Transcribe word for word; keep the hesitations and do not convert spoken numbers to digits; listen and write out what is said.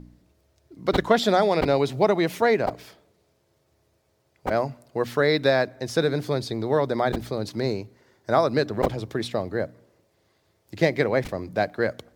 But the question I want to know is, what are we afraid of? Well, we're afraid that instead of influencing the world, they might influence me. And I'll admit, the world has a pretty strong grip. You can't get away from that grip.